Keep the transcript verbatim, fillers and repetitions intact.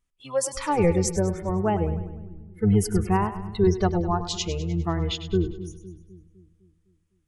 He was attired as though for a wedding, from his cravat to his double watch chain and varnished boots.